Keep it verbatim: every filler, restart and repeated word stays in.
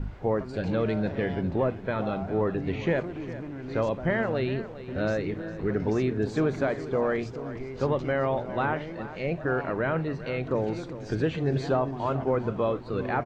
reports uh, noting that there had been blood found on board the ship. So apparently, uh, if we're to believe the suicide story, Philip Merrill lashed an anchor around his ankles, positioned himself on board the boat so that after